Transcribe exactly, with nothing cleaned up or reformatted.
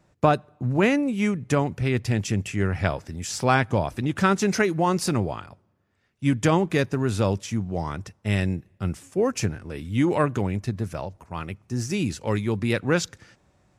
But when you don't pay attention to your health and you slack off and you concentrate once in a while, you don't get the results you want. And unfortunately, you are going to develop chronic disease, or you'll be at risk